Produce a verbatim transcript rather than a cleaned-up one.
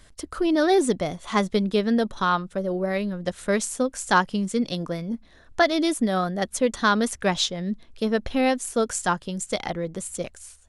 to Queen Elizabeth has been given the palm for the wearing of the first silk stockings in England, but it is known that Sir Thomas Gresham gave a pair of silk stockings to Edward the Sixth.